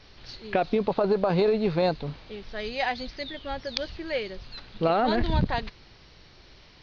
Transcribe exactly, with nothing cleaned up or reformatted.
Isso. Capim para fazer barreira de vento. Isso, aí a gente sempre planta duas fileiras. Lá, quando né? uma tá